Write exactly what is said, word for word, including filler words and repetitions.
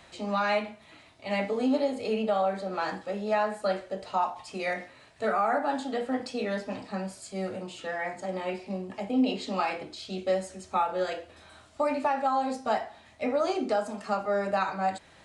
nationwide, and I believe it is eighty dollars a month, but he has like the top tier. There are a bunch of different tiers when it comes to insurance. I know you can, I think nationwide the cheapest is probably like forty-five dollars, but it really doesn't cover that much.